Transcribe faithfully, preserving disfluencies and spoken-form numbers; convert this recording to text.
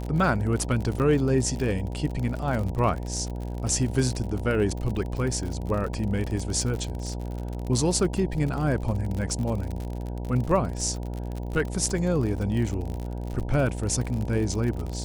The man who had spent a very lazy day in keeping an eye on Bryce, as he visited the various public places whereat he made his researches, was also keeping an eye upon him next morning, when Bryce, breakfasting earlier than usual, prepared for a second day's labours,